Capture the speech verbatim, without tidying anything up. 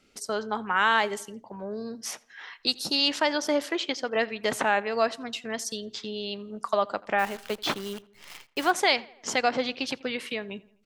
pessoas normais, assim, comuns, e que faz você refletir sobre a vida, sabe? Eu gosto muito de filme assim, que me coloca pra refletir. E você? Você gosta de que tipo de filme?